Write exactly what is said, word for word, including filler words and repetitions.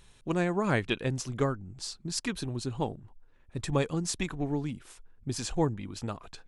When I arrived at Ensley Gardens, Miss Gibson was at home, and to my unspeakable relief, Missus Hornby was not.